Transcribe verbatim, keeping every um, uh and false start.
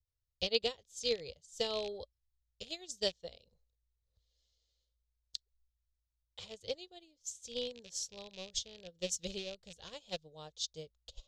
And it got serious. So here's the thing. Has anybody seen the slow motion of this video? Because I have watched it